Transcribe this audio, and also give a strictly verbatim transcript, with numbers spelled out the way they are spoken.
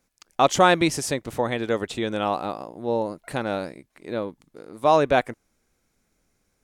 I'll try and be succinct before I hand it over to you, and then I'll, I'll we'll kind of, you know, volley back and